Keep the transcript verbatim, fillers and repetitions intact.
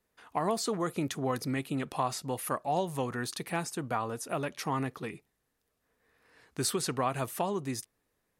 are also working towards making it possible for all voters to cast their ballots electronically. The Swiss abroad have followed these